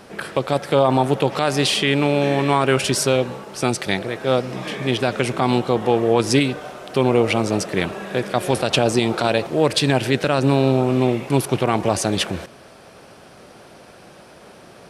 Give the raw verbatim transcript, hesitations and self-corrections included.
Păcat că am avut ocazie și nu, nu am reușit să, să înscriem. Cred că nici dacă jucam încă o zi, tot nu reușeam să înscriem. Cred că a fost acea zi în care oricine ar fi tras, nu, nu, nu scuturam plasa nicicum.